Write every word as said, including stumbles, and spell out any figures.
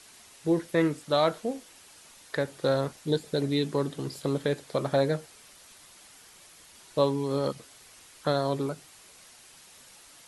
بور ثينجز ده عارفه؟ كانت آه، لسه جديد برضه من السنة اللي فاتت ولا حاجة. طب آه، هقول لك.